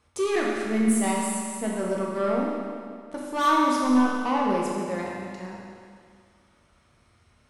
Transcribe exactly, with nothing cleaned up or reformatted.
"Dear Princess," said the little girl, "the flowers will not always wither at your touch."